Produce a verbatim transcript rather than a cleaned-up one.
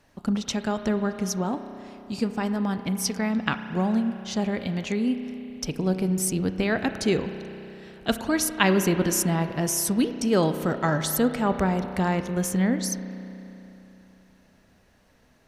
Welcome to check out their work as well. You can find them on Instagram at Rolling Shutter Imagery. Take a look and see what they are up to. Of course, I was able to snag a sweet deal for our SoCal Bride Guide listeners.